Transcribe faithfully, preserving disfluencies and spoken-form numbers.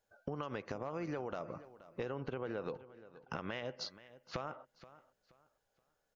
Un home cavava i llaurava, era un treballador. Amets fa